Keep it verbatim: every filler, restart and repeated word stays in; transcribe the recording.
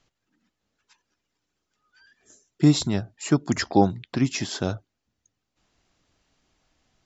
песня все пучком три часа